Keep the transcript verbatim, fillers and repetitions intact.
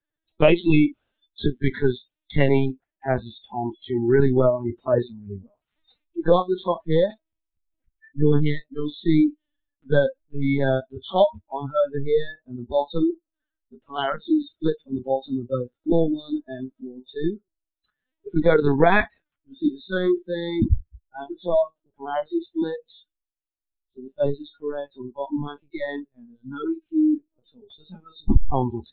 basically to, because Kenny has his toms tuned really well and he plays them really well. You go up the top here, you'll hear, you'll see that the uh, the top on over here and the bottom, the polarities flip on the bottom of both floor one and floor two. If we go to the rack, you'll see the same thing at the top, the polarities flipped, so the phase is correct on the bottom mic again, and there's no E Q at all. So let's have a listen to the toms.